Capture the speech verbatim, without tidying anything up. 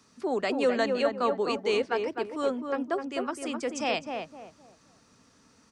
Phủ đã nhiều lần yêu cầu Bộ Y tế và các địa phương tăng tốc tiêm vaccine cho trẻ.